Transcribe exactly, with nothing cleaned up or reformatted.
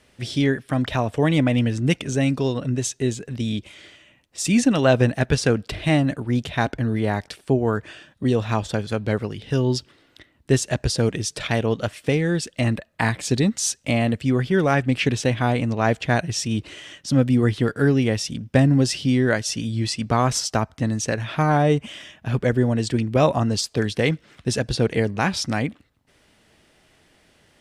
Here from California. My name is Nick Zangle, and this is the Season eleven, Episode ten recap and react for Real Housewives of Beverly Hills. This episode is titled Affairs and Accidents, and if you are here live, make sure to say hi in the live chat. I see some of you are here early. I see Ben was here. I see U C Boss stopped in and said hi. I hope everyone is doing well on this Thursday. This episode aired last night.